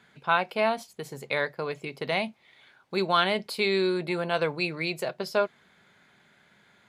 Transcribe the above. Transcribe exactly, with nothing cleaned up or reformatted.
Podcast. This is Erica with you today. We wanted to do another We Reads episode.